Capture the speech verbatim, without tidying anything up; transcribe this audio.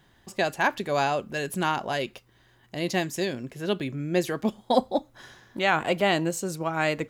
Scouts have to go out, that it's not like anytime soon, because it'll be miserable. Yeah, again, this is why the